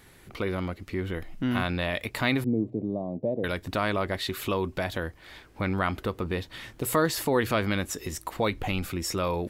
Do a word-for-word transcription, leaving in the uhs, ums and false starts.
played on my computer, mm. and uh, it kind of moved it along better. Like the dialogue actually flowed better when ramped up a bit. The first forty-five minutes is quite painfully slow